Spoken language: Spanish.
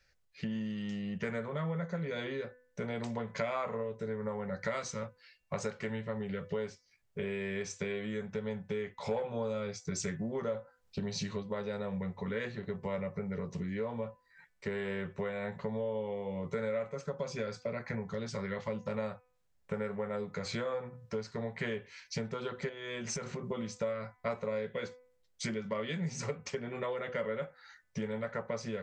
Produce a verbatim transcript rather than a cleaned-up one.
y tener una buena calidad de vida, tener un buen carro, tener una buena casa, hacer que mi familia pues eh, esté evidentemente cómoda, esté segura, que mis hijos vayan a un buen colegio, que puedan aprender otro idioma, que puedan como tener hartas capacidades para que nunca les haga falta nada, tener buena educación. Entonces como que siento yo que el ser futbolista atrae, pues si les va bien y son- tienen una buena carrera, tienen la capacidad